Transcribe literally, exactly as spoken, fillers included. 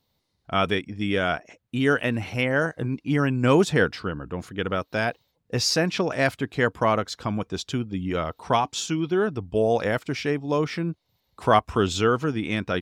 Uh, the the uh, ear and hair and ear and nose hair trimmer. Don't forget about that. Essential aftercare products come with this too. The uh, Crop Soother, the Ball Aftershave Lotion, Crop Preserver, the anti